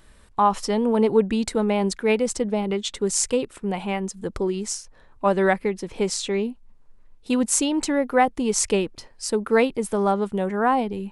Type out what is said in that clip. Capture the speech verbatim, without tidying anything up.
often when it would be to a man's greatest advantage to escape from the hands of the police or the records of history, he would seem to regret the escape, so great is the love of notoriety.